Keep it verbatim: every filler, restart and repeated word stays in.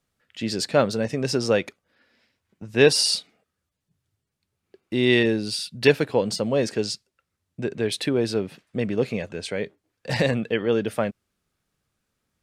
Jesus comes. And I think this is like, this is difficult in some ways because th- there's two ways of maybe looking at this, right? And it really defines